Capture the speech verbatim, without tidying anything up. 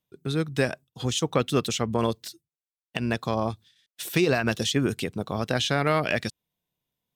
közök, de hogy sokkal tudatosabban ott ennek a félelmetes jövőképnek a hatására elkezd